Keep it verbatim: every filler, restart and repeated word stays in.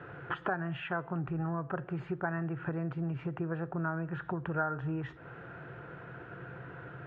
No obstant això, continua participant en diferents iniciatives econòmiques, culturals i històriques.